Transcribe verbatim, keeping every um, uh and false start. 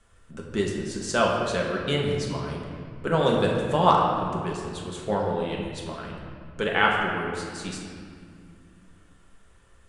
The business itself was ever in his mind, but only the thought of the business was formerly in his mind, but afterwards ceased.